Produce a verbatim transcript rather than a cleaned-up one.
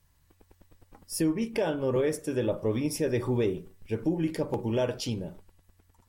Se ubica al noroeste de la provincia de Hubei, República Popular China.